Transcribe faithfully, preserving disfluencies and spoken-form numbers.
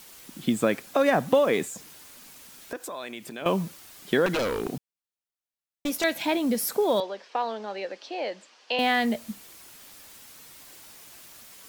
he's like, oh yeah, boys. That's all I need to know. Here I go. He starts heading to school, like following all the other kids. And